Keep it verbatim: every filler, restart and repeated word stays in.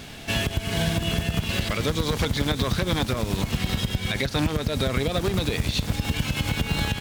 Per a tots els afeccionats al heavy metal, aquesta novetat arribada avui mateix.